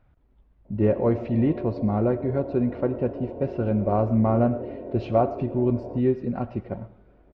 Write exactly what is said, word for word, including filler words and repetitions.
Der Euphiletos-Maler gehört zu den qualitativ besseren Vasenmalern des Schwarzfigurenstils in Attika.